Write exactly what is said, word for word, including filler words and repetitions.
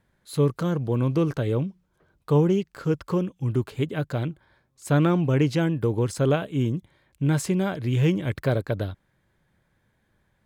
ᱥᱚᱨᱠᱟᱨ ᱵᱚᱱᱚᱫᱚᱞ ᱛᱟᱭᱚᱢ ᱠᱟᱹᱣᱰᱤ ᱠᱷᱟᱹᱛ ᱠᱷᱚᱱ ᱩᱰᱩᱠ ᱦᱮᱡ ᱟᱠᱟᱱ ᱥᱟᱱᱟᱢ ᱵᱟᱹᱲᱤᱡᱟᱱ ᱰᱚᱜᱚᱨ ᱥᱟᱞᱟᱜ ᱤᱧ ᱱᱟᱥᱮᱱᱟᱜ ᱨᱤᱦᱟᱹᱧ ᱟᱴᱠᱟᱨ ᱟᱠᱟᱫᱟ ᱾